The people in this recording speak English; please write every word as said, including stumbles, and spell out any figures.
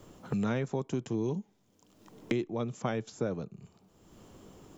nine four two two, eight one five seven.